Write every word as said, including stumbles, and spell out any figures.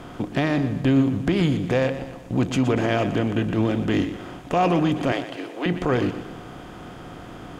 and do, be that which you would have them to do and be. Father, we thank you. We pray